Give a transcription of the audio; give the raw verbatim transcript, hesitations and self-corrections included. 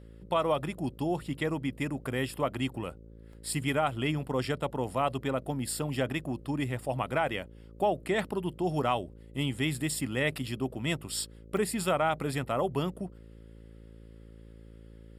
Para o agricultor que quer obter o crédito agrícola, se virar lei um projeto aprovado pela Comissão de Agricultura e Reforma Agrária, qualquer produtor rural, em vez desse leque de documentos, precisará apresentar ao banco